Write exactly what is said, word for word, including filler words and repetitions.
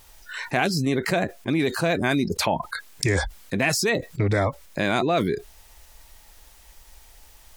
Hey, I just need a cut. I need a cut and I need to talk. Yeah. And that's it. No doubt. And I love it.